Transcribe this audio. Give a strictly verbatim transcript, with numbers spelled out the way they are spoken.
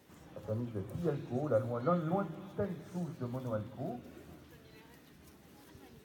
la famille de Tielco, la lointaine souche de Monoelco.